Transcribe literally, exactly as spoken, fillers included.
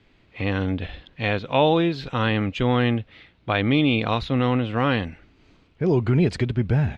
And as always, I am joined by Meanie, also known as Ryan. Hello, Goonie. It's good to be back.